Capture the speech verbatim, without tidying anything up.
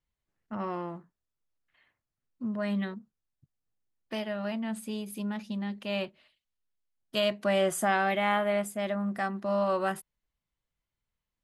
Oh, bueno, pero bueno, sí, sí imagino que, que pues ahora debe ser un campo bastante